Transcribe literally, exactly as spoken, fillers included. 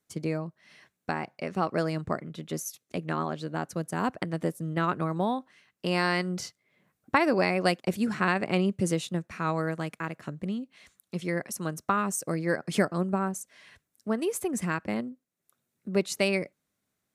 to do. But it felt really important to just acknowledge that that's what's up and that that's not normal. And by the way, like if you have any position of power, like at a company, if you're someone's boss or you're your own boss, when these things happen, which they